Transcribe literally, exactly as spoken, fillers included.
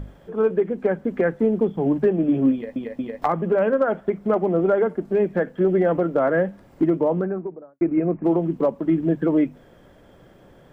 देखिए कैसी कैसी इनको सहूलतें मिली हुई है। आप भी बताए ना सिक्स में आपको नजर आएगा कितने फैक्ट्रियों के यहाँ पर घर हैं कि जो गवर्नमेंट ने उनको बना के दिए हैं, करोड़ों की प्रॉपर्टीज में सिर्फ एक